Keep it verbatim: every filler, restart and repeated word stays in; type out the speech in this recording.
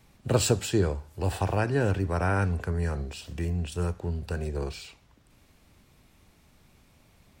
Recepció. La ferralla arribarà en camions, dins de contenidors.